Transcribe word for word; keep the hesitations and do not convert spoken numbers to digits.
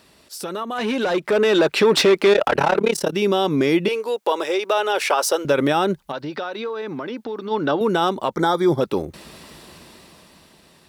સનામાહી લાઇકને લખ્યું છે કે અઢારમી સદીમાં મેઇડિંગુ પમહેઇબાના શાસન દરમિયાન અધિકારીઓએ મણિપુરનું નવું નામ અપનાવ્યું હતું.